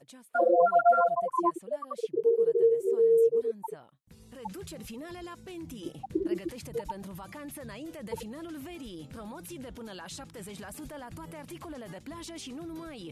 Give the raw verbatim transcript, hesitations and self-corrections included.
aceasta, nu uita protecția solară și bucură-te de soare în siguranță. Reduceri finale la Penti. Pregătește-te pentru vacanță înainte de finalul verii. Promoții de până la șaptezeci la sută la toate articolele de plajă și nu numai.